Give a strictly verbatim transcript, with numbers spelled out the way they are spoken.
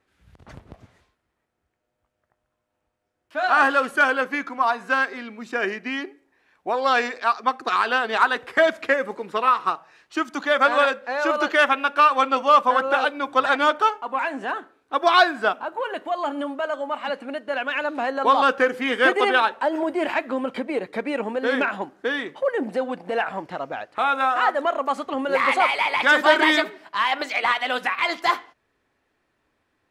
اهلا وسهلا فيكم اعزائي المشاهدين. والله مقطع اعلاني على كيف كيفكم صراحه. شفتوا كيف هالولد؟ أه شفتوا كيف النقاء والنظافه والتأنق والاناقه؟ ابو عنزه ابو عنزه اقول لك والله انهم بلغوا مرحله من الدلع ما يعلم بها الا الله. والله ترفيه غير طبيعي. المدير حقهم الكبير كبيرهم اللي إيه؟ معهم إيه؟ هو اللي مزود دلعهم ترى بعد. هذا هذا مره باسط لهم من البساط. لا لا لا, لا شوف هذا شوف آه مزعل هذا لو زعلته